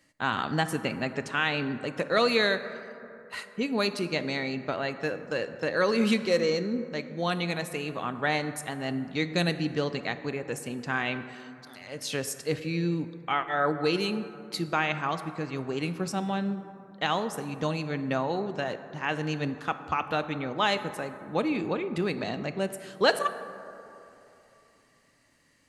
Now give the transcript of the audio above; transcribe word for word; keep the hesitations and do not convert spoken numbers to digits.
Um, that's the thing. Like the time, like the earlier you can wait till you get married, but like the, the, the earlier you get in, like one, you're going to save on rent, and then you're going to be building equity at the same time. It's just, if you are waiting to buy a house because you're waiting for someone else that you don't even know, that hasn't even popped up in your life, it's like, what are you, what are you doing, man? Like, let's, let's